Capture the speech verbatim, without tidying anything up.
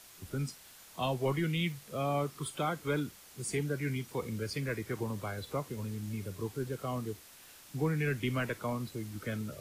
happens. Uh, what do you need uh, to start? Well, the same that you need for investing, that if you're going to buy a stock, you're going to need a brokerage account, you're going to need a demat account so you can